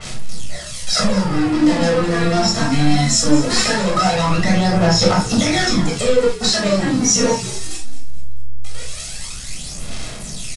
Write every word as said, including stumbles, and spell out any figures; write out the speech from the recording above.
そうなんだ、よくなりましたね。そう、ふたりの会話もイタリア語だし、あ、イタリア人って英語を喋れないんですよ。